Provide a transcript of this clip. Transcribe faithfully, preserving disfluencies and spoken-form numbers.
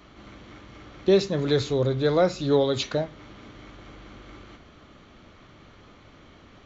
Песня «В лесу родилась елочка».